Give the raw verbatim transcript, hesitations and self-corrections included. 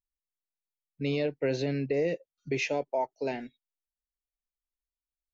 Near present-day Bishop Auckland.